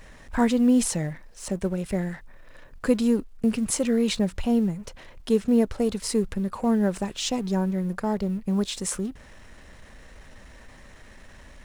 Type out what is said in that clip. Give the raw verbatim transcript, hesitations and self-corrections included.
"Pardon me, sir," said the wayfarer. "Could you, in consideration of payment, give me a plate of soup in the corner of that shed yonder in the garden in which to sleep?"